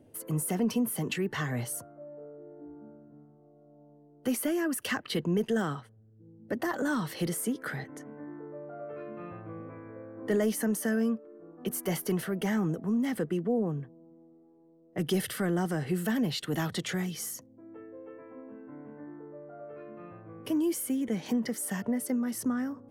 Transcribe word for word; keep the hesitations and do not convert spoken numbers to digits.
in seventeenth century Paris. They say I was captured mid-laugh, but that laugh hid a secret. The lace I'm sewing, it's destined for a gown that will never be worn. A gift for a lover who vanished without a trace. Can you see the hint of sadness in my smile?